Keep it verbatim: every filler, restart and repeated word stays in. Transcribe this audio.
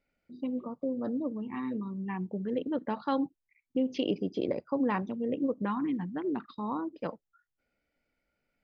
xem có tư vấn được với ai mà làm cùng cái lĩnh vực đó không. Nhưng chị thì chị lại không làm trong cái lĩnh vực đó nên là rất là khó, kiểu